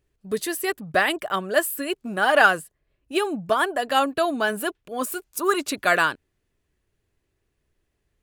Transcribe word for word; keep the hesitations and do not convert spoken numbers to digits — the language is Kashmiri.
بہٕ چھس یتھ بینک عملس سۭتۍ ناراض یم بنٛد اکاونٹو منٛزٕ پونٛسہٕ ژوٗرِ چھ کڑان۔